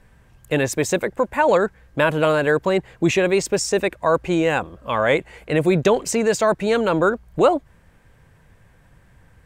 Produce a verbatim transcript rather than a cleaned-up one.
In a specific propeller mounted on that airplane, we should have a specific R P M, all right? And if we don't see this R P M number, well,